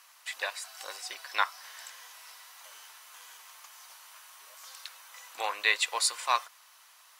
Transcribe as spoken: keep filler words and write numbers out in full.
Și de asta zic, na. Bun, deci o să fac